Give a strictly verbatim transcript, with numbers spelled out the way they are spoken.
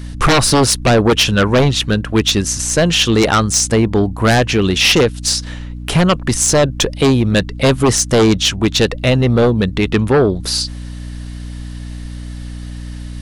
process by which an arrangement which is essentially unstable gradually shifts cannot be said to aim at every stage which at any moment it involves.